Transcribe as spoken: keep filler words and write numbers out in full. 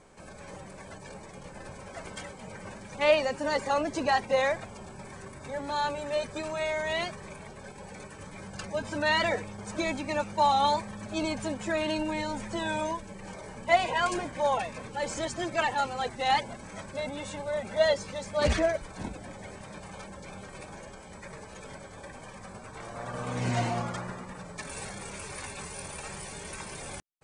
Hey, that's a nice helmet you got there. Your mommy make you wear it? What's the matter? Scared you're gonna fall? You need some training wheels too? Hey, helmet boy, my sister's got a helmet like that. Maybe you should wear a dress just like her.